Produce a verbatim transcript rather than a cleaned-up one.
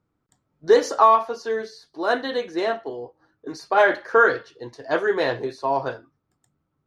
This officer's splendid example inspired courage into every man who saw him.